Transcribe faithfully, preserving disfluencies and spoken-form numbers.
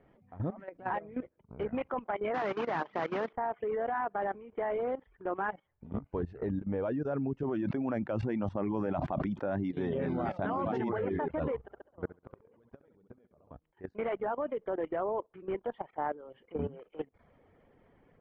Ajá. Hombre, claro, es mi compañera de vida, o sea, yo esta freidora para mí ya es lo más. Pues él me va a ayudar mucho porque yo tengo una en casa y no salgo de las papitas y de... Sí, de no, pero puedes hacer de todo. Mira, yo hago de todo, yo hago pimientos asados, eh, el